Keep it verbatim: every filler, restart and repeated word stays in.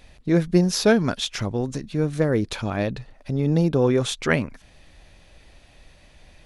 You have been so much troubled that you are very tired, and you need all your strength.